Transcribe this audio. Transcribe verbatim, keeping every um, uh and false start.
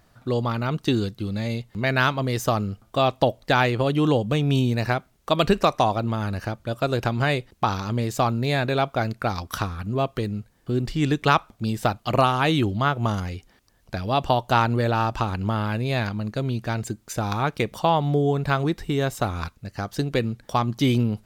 โลมาน้ำจืดอยู่ในแม่น้ำอเมซอนก็ตกใจเพราะยุโรปไม่มีนะครับก็บันทึกต่อๆกันมานะครับแล้วก็เลยทำให้ป่าอเมซอนเนี่ยได้รับการกล่าวขานว่าเป็นพื้นที่ลึกลับมีสัตว์ร้ายอยู่มากมายแต่ว่าพอการเวลาผ่านมาเนี่ยมันก็มีการศึกษาเก็บข้อมูลทางวิทยาศาสตร์นะครับซึ่งเป็นความจริง